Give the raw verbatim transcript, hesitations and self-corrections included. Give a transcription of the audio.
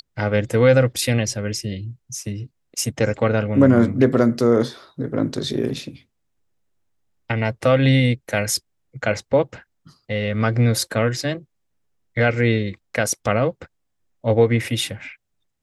A ver, te voy a dar opciones a ver si, si, si te recuerda algún Bueno, de nombre. pronto, de pronto sí, ahí sí. Anatoly Kars- Karspov, eh, Magnus Carlsen, Garry Kasparov o Bobby Fischer.